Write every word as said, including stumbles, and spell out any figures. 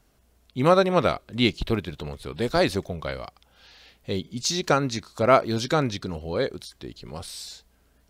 未だにまだ利益取れてると思うんですよ。でかいですよ、今回は。いちじかん軸からよじかん軸の方へ移っていきます。